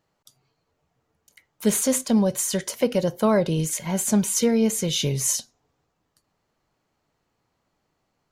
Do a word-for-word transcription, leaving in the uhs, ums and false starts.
The system with certificate authorities has some serious issues.